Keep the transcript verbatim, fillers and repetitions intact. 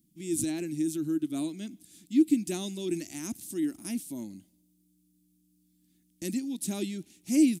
is at in his or her development, you can download an app for your iPhone. And it will tell you, hey,